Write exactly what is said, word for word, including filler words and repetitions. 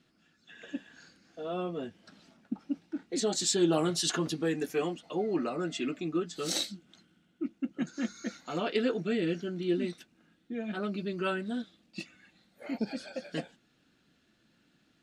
Oh, man. It's nice to see Lawrence has come to be in the films. Oh, Lawrence, you're looking good, son. I like your little beard under your lip. Yeah. How long have you been growing that?